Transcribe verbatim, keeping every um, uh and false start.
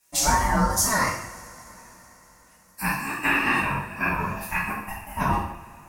Try all the time.